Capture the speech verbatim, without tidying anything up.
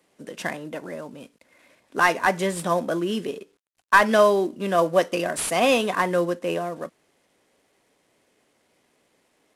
the train derailment. Like, I just don't believe it. I know, you know, what they are saying. I know what they are